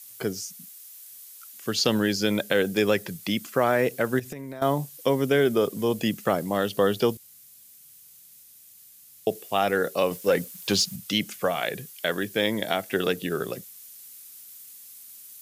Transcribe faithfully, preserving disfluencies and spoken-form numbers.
because for some reason they like to deep fry everything now over there. The, they'll deep fry Mars bars. They'll whole platter of like just deep fried everything after like you're like